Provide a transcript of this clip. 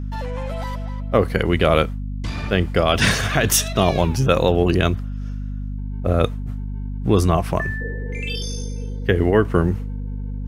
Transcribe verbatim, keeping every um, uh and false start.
Okay, we got it. Thank God. I did not want to do that level again. That was not fun. Okay, warp room.